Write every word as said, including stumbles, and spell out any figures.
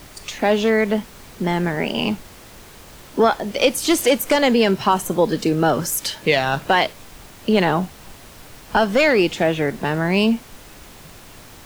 Treasured memory. Well, it's just, it's going to be impossible to do most. Yeah. But, you know, a very treasured memory.